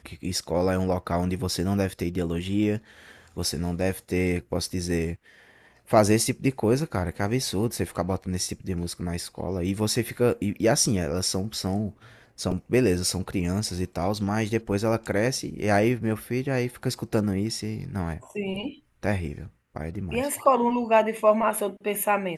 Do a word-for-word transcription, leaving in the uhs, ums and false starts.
que escola é um local onde você não deve ter ideologia, você não deve ter, posso dizer, fazer esse tipo de coisa, cara, que é absurdo você ficar botando esse tipo de música na escola. E você fica. E, e assim, elas são, são, são, beleza, são crianças e tal, mas depois ela cresce, e aí meu filho aí fica escutando isso e não é Sim. terrível. Pai é E a demais. escola, um lugar de formação do pensamento?